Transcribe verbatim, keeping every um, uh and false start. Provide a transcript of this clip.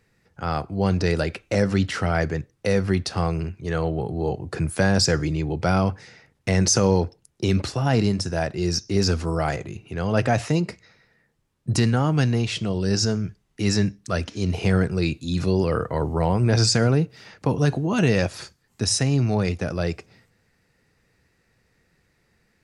uh, one day, like every tribe and every tongue, you know, will, will confess, every knee will bow. And so implied into that is is a variety, you know, like I think denominationalism isn't like inherently evil or, or wrong necessarily, but like what if the same way that like